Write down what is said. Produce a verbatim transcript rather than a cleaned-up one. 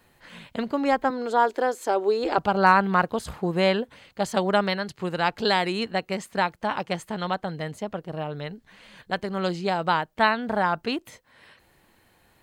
Hem convidat amb nosaltres avui a parlar en Marcos Judel, que segurament ens podrà aclarir de què es tracta aquesta nova tendència, perquè realment la tecnologia va tan ràpid